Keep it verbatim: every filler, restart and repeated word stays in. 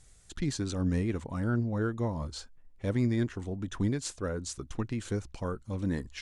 Its pieces are made of iron wire gauze, having the interval between its threads the twenty-fifth part of an inch.